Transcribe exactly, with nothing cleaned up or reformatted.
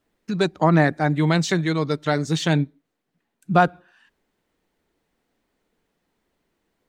A little bit on it, and you mentioned, you know, the transition, but